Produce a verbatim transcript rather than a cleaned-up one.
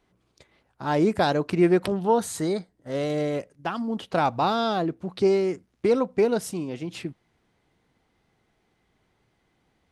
Aí, cara, eu queria ver com você. É, dá muito trabalho, porque pelo, pelo assim, a gente